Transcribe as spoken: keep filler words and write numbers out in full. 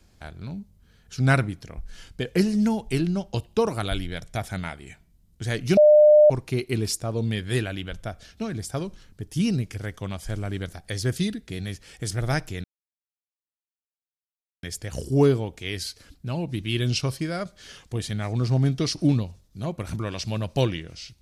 ¿no? Es un árbitro. Pero él no, él no otorga la libertad a nadie. O sea, yo no porque el Estado me dé la libertad. No, el Estado me tiene que reconocer la libertad. Es decir, que en es, es verdad que en este juego que es, ¿no?, vivir en sociedad, pues en algunos momentos uno, ¿no? Por ejemplo, los monopolios.